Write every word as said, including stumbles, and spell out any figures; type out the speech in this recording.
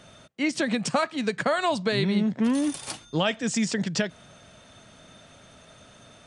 Eastern Kentucky, the Colonels, baby. Mm-hmm. Like this Eastern Kentucky.